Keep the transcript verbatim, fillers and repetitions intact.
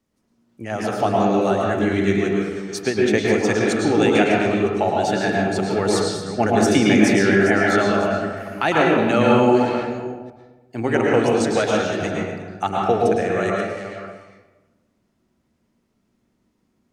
Yeah, it was a fun little uh, interview he did with Spittin' Chiclets, and it was cool that he got to do it with Paul Bissonnette, and was, of course, one of his teammates here in Arizona. I don't know, and we're going to pose this question, I think, on the poll today, right?